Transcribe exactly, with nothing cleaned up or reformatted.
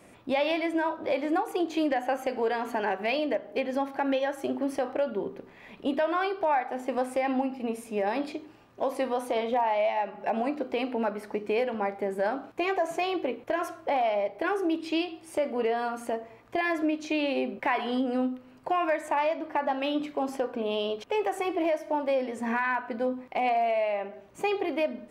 E aí eles não, eles não sentindo essa segurança na venda, eles vão ficar meio assim com o seu produto. Então não importa se você é muito iniciante ou se você já é há muito tempo uma biscoiteira, uma artesã, tenta sempre trans, é, transmitir segurança, transmitir carinho, conversar educadamente com o seu cliente, tenta sempre responder eles rápido, é, sempre dê